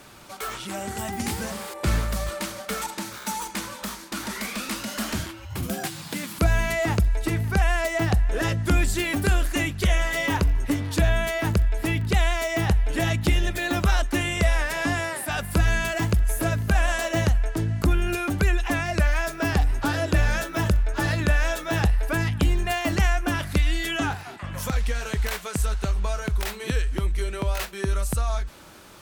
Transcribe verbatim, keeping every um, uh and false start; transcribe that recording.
يا غبيبة كفاية كفاية لا تجد حكاية حكاية حكاية يا كلب البطية سفارة سفارة كله بالعلامة علامة علامة فإن لا خيرة فكر كيف ستخبرك أمي يمكن قلبي رصاك